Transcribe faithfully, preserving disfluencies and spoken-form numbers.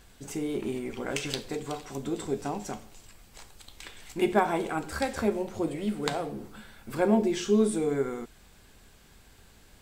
Et voilà, j'irai peut-être voir pour d'autres teintes. Mais pareil, un très très bon produit, voilà, où vraiment des choses... Euh,